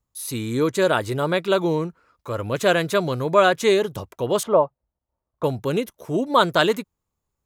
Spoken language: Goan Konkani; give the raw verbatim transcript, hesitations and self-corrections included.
सी. ई. ओ. च्या राजिनाम्याक लागून कर्मचाऱ्यांच्या मनोबळाचेर धपको बसलो. कंपनींत खूब मानताले ती